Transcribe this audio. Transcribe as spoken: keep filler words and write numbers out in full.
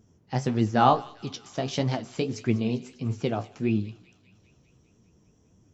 As a result, each section had six grenades instead of three.